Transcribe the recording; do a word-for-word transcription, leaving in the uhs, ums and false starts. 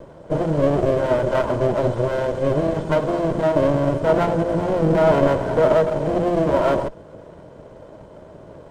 إنا بعض أزواجه حديثا فلما نبأت به